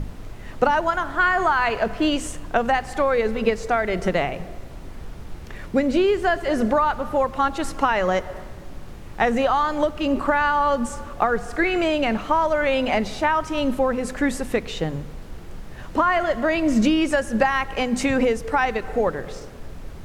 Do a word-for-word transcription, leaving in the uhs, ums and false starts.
But I want to highlight a piece of that story as we get started today. When Jesus is brought before Pontius Pilate, as the onlooking crowds are screaming and hollering and shouting for his crucifixion, Pilate brings Jesus back into his private quarters.